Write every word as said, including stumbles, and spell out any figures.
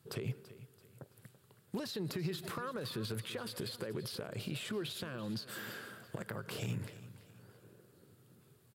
Listen to his promises of justice, they would say. He sure sounds like our king.